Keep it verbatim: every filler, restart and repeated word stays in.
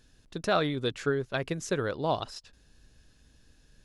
To tell you the truth, I consider it lost.